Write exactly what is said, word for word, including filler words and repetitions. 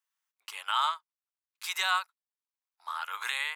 घेना? कित्याक? म्हारग रे?